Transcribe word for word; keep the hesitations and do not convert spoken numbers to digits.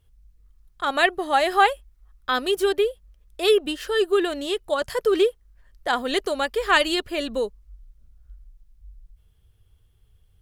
আমার ভয় হয় আমি যদি এই বিষয়গুলো নিয়ে কথা তুলি তাহলে তোমাকে হারিয়ে ফেলবো।